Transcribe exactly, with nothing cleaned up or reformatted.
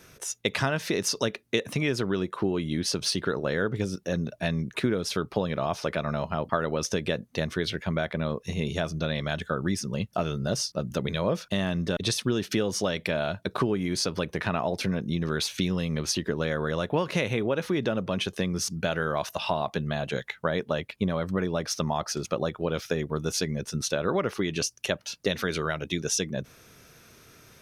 It's, it kind of it's like it, I think it is a really cool use of Secret Lair because and and kudos for pulling it off. Like I don't know how hard it was to get Dan Fraser to come back. I know he hasn't done any Magic art recently, other than this uh, that we know of, and uh, it just really feels like uh, a cool use of like the kind of alternate universe feeling of Secret Lair, where you're like, well, okay, hey, what if we had done a bunch of things better off the hop in Magic, right? Like, you know, everybody likes the Moxes, but like, what if they were the Signets instead, or what if we had just kept Dan Fraser around to do the Signet?